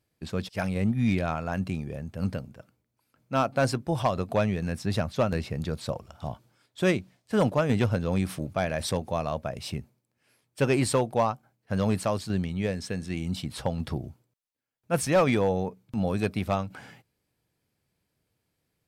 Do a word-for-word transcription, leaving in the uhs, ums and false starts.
比如说蒋延玉啊、蓝鼎元等等的。那但是不好的官员呢，只想赚了钱就走了哈、哦，所以这种官员就很容易腐败来搜刮老百姓。这个一搜刮，很容易招致民怨，甚至引起冲突。那只要有某一个地方